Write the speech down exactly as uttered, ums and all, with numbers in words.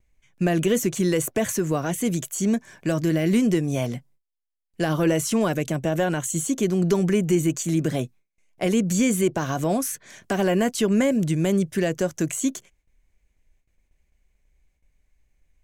malgré ce qu'il laisse percevoir à ses victimes lors de la lune de miel. La relation avec un pervers narcissique est donc d'emblée déséquilibrée. Elle est biaisée par avance par la nature même du manipulateur toxique